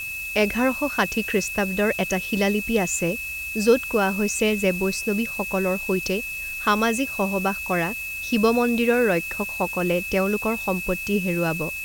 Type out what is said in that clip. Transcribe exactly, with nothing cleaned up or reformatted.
এঘাৰশ ষাঠি খ্ৰীষ্টাব্দৰ এটা শিলালিপি আছে য'ত কোৱা হৈছে যে বৈষ্ণৱীসকলৰ সৈতে সামাজিক সহবাস কৰা শিৱ মন্দিৰৰ ৰক্ষকসকলে তেওঁলোকৰ সম্পত্তি হেৰুৱাব।